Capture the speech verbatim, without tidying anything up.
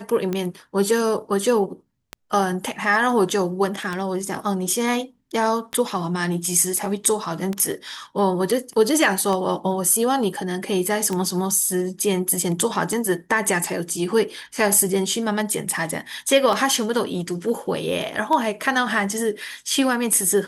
group 里面，我就我就嗯 tag 他，然后我就问他，然后我就讲，哦，你现在要做好了吗？你几时才会做好这样子？我我就我就想说，我我我希望你可能可以在什么什么时间之前做好，这样子大家才有机会，才有时间去慢慢检查这样。结果他全部都已读不回耶，然后我还看到他就是去外面吃吃